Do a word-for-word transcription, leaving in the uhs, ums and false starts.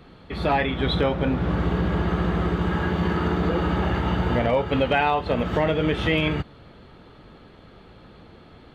Side he just opened. We're going to open the valves on the front of the machine.